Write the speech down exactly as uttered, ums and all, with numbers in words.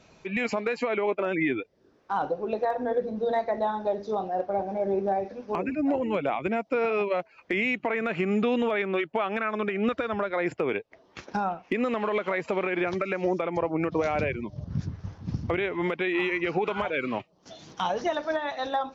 വലിയൊരു സന്ദേശമാണ് ലോകത്തിന് നൽകിയത്. അത് പുള്ളിക്കാരൻ ഒരു ഹിന്ദുവിനെ കല്യാണം കഴിച്ചു വന്നപ്പോൾ അങ്ങനെ ഒരു ഇതായിട്ട് അതിലൊന്നും ഒന്നുമല്ല. അതിനകത്ത് ഈ പറയുന്ന ഹിന്ദു എന്ന് പറയുന്നു ഇപ്പൊ അങ്ങനെയാണെന്നുണ്ടെങ്കിൽ ഇന്നത്തെ നമ്മുടെ ക്രൈസ്തവര്, ഇന്ന് നമ്മുടെ ഉള്ള ക്രൈസ്തവരുടെ ഒരു രണ്ടല്ലേ മൂന്ന് തലമുറ മുന്നോട്ട് പോയ ആരായിരുന്നു? അവര് മറ്റേ ഈ യഹൂദന്മാരായിരുന്നോ? അത് ചിലപ്പോഴെല്ലാം